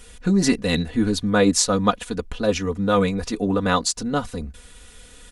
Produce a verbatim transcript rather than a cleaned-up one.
Who is it then who has made so much for the pleasure of knowing that it all amounts to nothing?